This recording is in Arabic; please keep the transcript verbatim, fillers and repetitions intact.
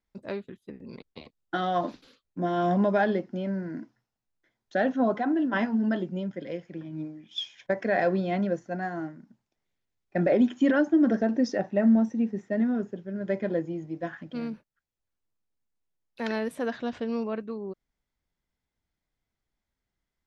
قوي في الفيلم يعني. اه ما هما بقى الاتنين، مش عارفة هو كمل معاهم هما الاتنين في الآخر يعني، مش فاكرة قوي يعني. بس أنا كان بقالي كتير أصلا ما دخلتش أفلام مصري في السينما، بس الفيلم ده كان لذيذ بيضحك يعني. مم. انا لسه داخله فيلم برضو